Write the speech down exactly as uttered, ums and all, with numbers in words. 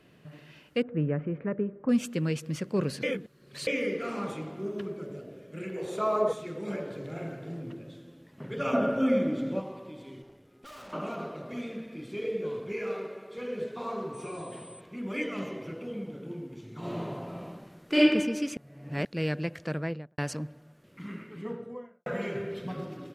et viia siis läbi kunstimõistmise kursus. See tahasin kuuldada renessanssi ja rohelise värve tundes. Me tahame põhilisi faktisi. Tahame vaadata pilti seina peal, sellest aru saada, ilma igasuguse tunde tundmisi. Tehke siis ise, et leiab lektor väljapääsu.